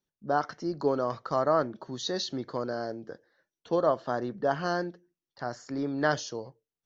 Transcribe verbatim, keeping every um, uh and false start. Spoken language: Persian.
وقتی گناهکاران کوشش میکنند تو را فریب دهند تسلیم نشو.